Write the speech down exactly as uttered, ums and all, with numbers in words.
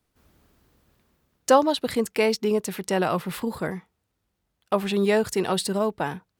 Thomas begint Kees dingen te vertellen over vroeger. Over zijn jeugd in Oost-Europa.